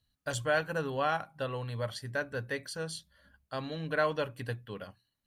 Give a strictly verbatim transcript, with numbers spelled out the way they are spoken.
Es va graduar de la Universitat de Texas amb un grau d'arquitectura.